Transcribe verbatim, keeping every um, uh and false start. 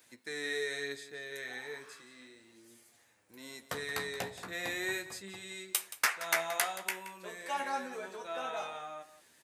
নিতে এসেছি নিতে এসেছি শ্রাবণের